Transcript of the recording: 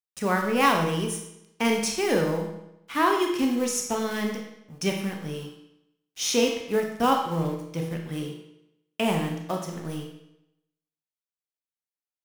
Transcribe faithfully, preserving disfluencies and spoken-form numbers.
to our realities, and two, how you can respond differently, shape your thought world differently, and ultimately